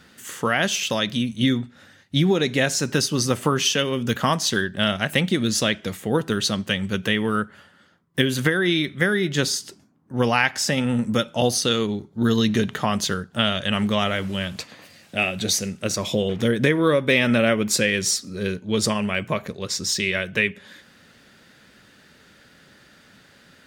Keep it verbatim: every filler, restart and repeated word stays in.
fresh. Like you, you, you would have guessed that this was the first show of the concert. Uh, I think it was like the fourth or something, but they were, it was very, very just relaxing, but also really good concert. Uh, and I'm glad I went. Uh, just in, as a whole, they they were a band that I would say is uh, was on my bucket list to see. I, they